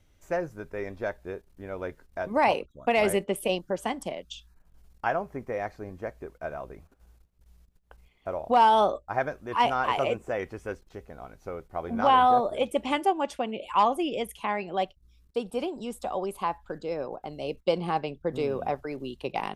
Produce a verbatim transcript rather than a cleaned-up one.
says that they inject it, you know, like at right. Point, but right? Is it the same percentage? I don't think they actually inject it at Aldi at all. Well, I haven't. It's I, not. It doesn't I, say. It just says chicken on it, so it's probably not. Well, injected. It depends on which one. Aldi is carrying. Like they didn't used to always have Perdue, and they've been having Perdue mm. every week again.